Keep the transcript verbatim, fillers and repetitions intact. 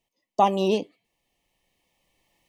ตอนนี้